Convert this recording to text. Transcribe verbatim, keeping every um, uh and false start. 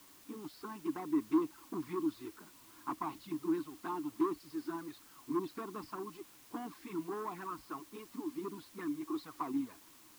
e no sangue da bebê o vírus Zika. A partir do resultado desses exames, o Ministério da Saúde confirmou a relação entre o vírus e a microcefalia.